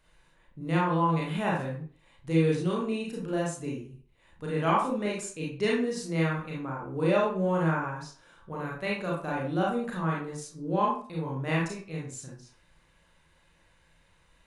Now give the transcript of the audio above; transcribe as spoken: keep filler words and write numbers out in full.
Now along in heaven, there is no need to bless thee, but it often makes a dimness now in my well-worn eyes when I think of thy loving kindness, warmth, and romantic innocence.